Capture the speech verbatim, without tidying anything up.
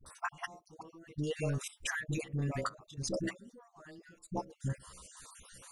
I had the idea of trying to get my like options. So now I know it's not good.